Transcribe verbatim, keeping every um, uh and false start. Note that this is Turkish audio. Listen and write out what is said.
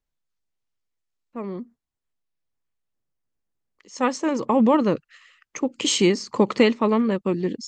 Tamam. İsterseniz, aa, bu arada çok kişiyiz. Kokteyl falan da yapabiliriz.